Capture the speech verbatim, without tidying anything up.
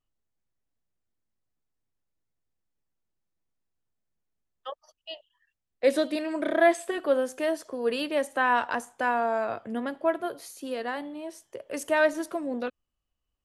Eso tiene un resto de cosas que descubrir y hasta, hasta, no me acuerdo si era en este, es que a veces confundo.